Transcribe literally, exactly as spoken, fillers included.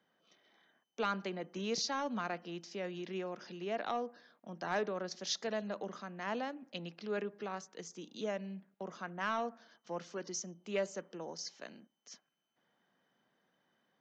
Plant en 'n diersel, maar ek het vir jou hierdie jaar geleer al, onthou daar is verskillende organelle en die chloroplast is die een organel waar fotosintese plaasvind.